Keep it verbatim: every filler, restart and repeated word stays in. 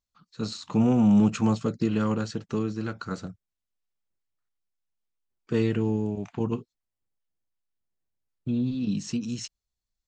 O sea, es como mucho más factible ahora hacer todo desde la casa. Pero por... Y sí, y sí,